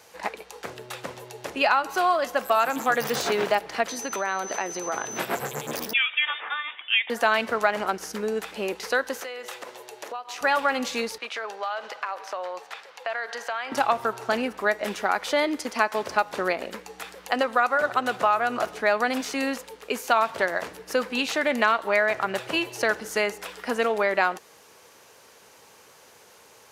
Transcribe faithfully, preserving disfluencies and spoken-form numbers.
tight. The outsole is the bottom part of the shoe that touches the ground as you run. Designed for running on smooth paved surfaces, while trail running shoes feature lugged outsoles that are designed to offer plenty of grip and traction to tackle tough terrain. And the rubber on the bottom of trail running shoes is softer, so be sure to not wear it on the paved surfaces because it'll wear down.